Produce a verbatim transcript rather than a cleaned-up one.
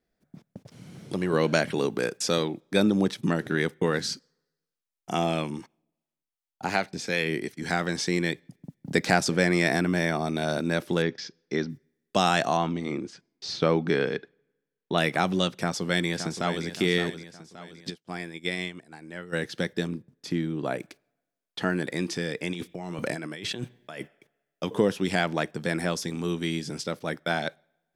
let me roll back a little bit. So Gundam Witch of Mercury, of course. Um, I have to say, if you haven't seen it, the Castlevania anime on uh, Netflix is by all means so good. Like, I've loved Castlevania, Castlevania since I was a kid, was, was just playing the game, and I never expect them to, like, turn it into any form of animation. Like, of course, we have, like, the Van Helsing movies and stuff like that.